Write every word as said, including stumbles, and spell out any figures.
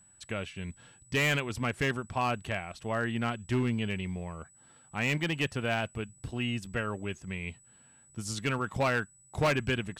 discussion. Dan, it was my favorite podcast. Why are you not doing it anymore? I am going to get to that, but please bear with me. This is going to require quite a bit of